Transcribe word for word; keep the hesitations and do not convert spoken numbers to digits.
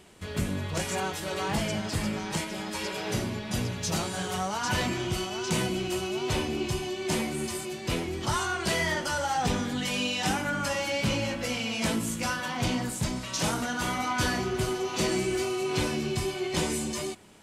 Put out the light, turn in a light. Only the lonely Arabian skies, turn in a light.